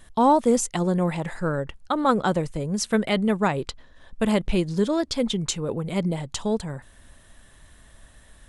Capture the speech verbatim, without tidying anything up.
All this Eleanor had heard, among other things, from Edna Wright, but had paid little attention to it when Edna had told her.